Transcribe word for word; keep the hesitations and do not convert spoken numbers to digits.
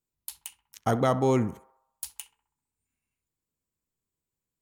agbábọ́ọ̀lù